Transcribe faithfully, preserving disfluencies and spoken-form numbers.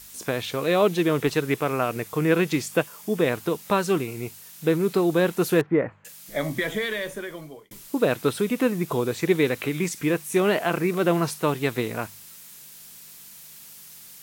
special e oggi abbiamo il piacere di parlarne con il regista Uberto Pasolini. Benvenuto Uberto su S B S. È un piacere essere con voi. Uberto, sui titoli di coda si rivela che l'ispirazione arriva da una storia vera.